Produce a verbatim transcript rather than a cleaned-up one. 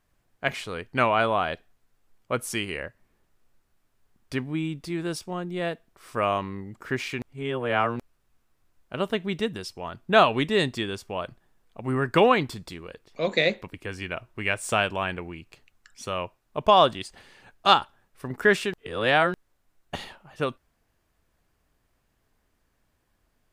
Actually, no, I lied. Let's see here. Did we do this one yet? From Christian Heliarum? I don't think we did this one. No, we didn't do this one. We were going to do it. Okay. But because, you know, we got sidelined a week. So, apologies. Ah, from Christian Heliarum. I don't...